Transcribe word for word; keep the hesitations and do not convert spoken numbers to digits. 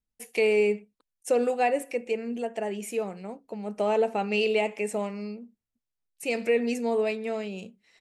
que son lugares que tienen la tradición, ¿no? Como toda la familia, que son siempre el mismo dueño y